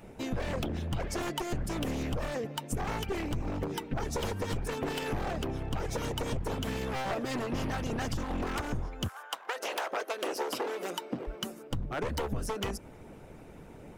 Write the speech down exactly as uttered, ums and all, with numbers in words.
What you did to me, wait, Sadie. What you did to me, wait, what you did to me, wait. Amene nina nina chuma, Regina pata nizo silver. I don't know what's this.